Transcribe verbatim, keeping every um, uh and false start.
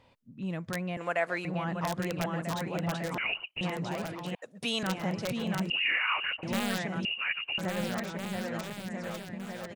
you know, bring in whatever you want, whatever you want, whatever you want, and like being authentic, being authentic.